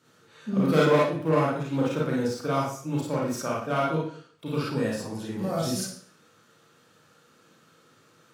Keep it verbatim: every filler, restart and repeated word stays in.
Aby to nebyla úplná jako žímačka peněz, která nostalgická, která jako to trošku je samozřejmě. No,